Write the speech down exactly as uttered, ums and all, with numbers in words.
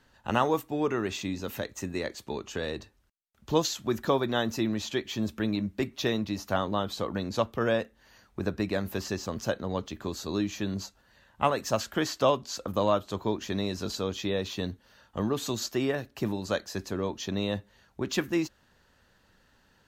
and how have border issues affected the export trade? Plus, with COVID nineteen restrictions bringing big changes to how livestock rings operate, with a big emphasis on technological solutions, Alex asked Chris Dodds of the Livestock Auctioneers Association and Russell Steer, Kibbles Exeter auctioneer, which of these